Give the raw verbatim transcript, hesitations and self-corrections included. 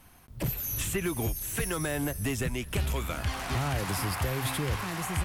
C'est le groupe phénomène des années quatre-vingts. Hi, this is Dave Stewart. Hi, this is